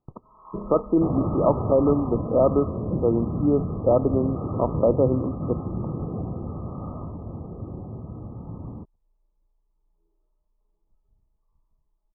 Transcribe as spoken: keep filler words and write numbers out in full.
Trotzdem blieb die Aufteilung des Erbes unter den vier Erbinnen auch weiterhin umstritten.